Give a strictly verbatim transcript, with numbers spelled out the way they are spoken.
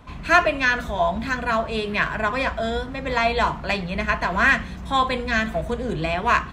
ถ้าเป็นงานของทางเราเองเนี่ยเราก็อยากเออไม่เป็นไรหรอกอะไรอย่างเงี้ยนะคะแต่ว่าพอเป็นงานของคนอื่นแล้วอะ